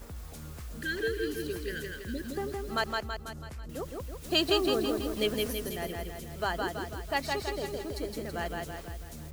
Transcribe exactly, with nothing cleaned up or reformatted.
నిర్వహిస్తున్నారు. వారు కర్షకులకు చెందిన వారు.